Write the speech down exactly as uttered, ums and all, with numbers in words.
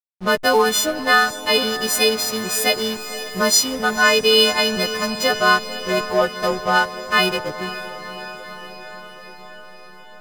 ꯃꯇꯧꯁꯨꯝꯅ ꯑꯩ ꯏꯁꯩꯁꯤꯡ ꯁꯛꯏ ꯃꯁꯤ ꯃꯉꯥꯏꯔꯦ ꯑꯩꯅ ꯈꯪꯖꯕ ꯔꯦꯀꯣꯔꯗ ꯇꯧꯕ ꯍꯥꯏꯔꯒꯗꯤ